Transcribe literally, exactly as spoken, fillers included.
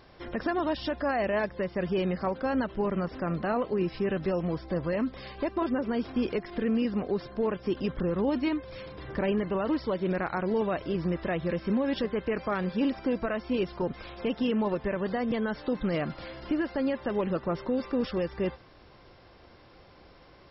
Таксама вас чакае рэакцыя Сергея Михалка на порна-скандал у эфіры Белмуз ТВ, як можна знайсці экстрэмізм у спорце і прыродзе. Краіна Беларусь Владимира Орлова і Дмітра Герасимовича цяпер па-ангельску і па-расейску. Якія мовы перавыдання наступныя? Ці застанецца Ольга Класкоўская ў шведскай